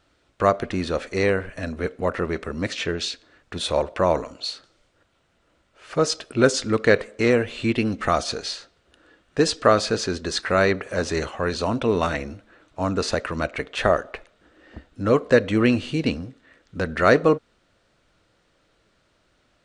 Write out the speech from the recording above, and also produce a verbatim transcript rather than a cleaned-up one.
properties of air and water vapor mixtures to solve problems. First, let's look at air heating process. This process is described as a horizontal line on the psychrometric chart. Note that during heating, the dry bulb